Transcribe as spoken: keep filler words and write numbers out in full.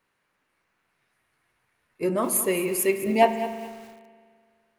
Eu não sei, eu sei que me